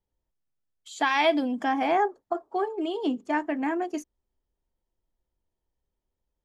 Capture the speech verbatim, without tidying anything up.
शायद उनका है अब, पर कोई नहीं, क्या करना है हमें किस।